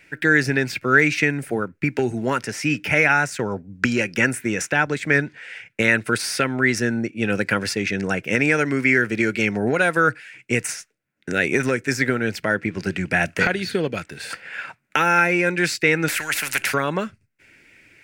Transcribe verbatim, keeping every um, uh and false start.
character is an inspiration for people who want to see chaos or be against the establishment. And for some reason, you know, the conversation, like any other movie or video game or whatever, it's like, it's like this is going to inspire people to do bad things. How do you feel about this? I understand the source of the trauma.